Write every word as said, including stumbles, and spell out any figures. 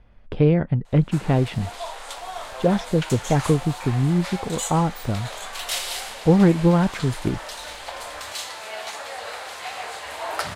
care and education, just as the faculties for music or art does, or it will atrophy.